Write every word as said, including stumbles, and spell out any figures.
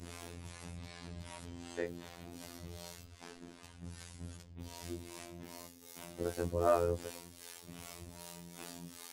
La temporada de doce.